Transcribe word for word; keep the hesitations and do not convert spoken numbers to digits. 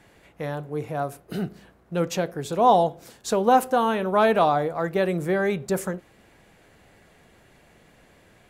and we have no checkers at all. So left eye and right eye are getting very different